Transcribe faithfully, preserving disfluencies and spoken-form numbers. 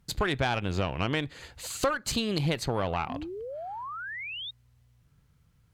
is pretty bad on his own. I mean, thirteen hits were allowed.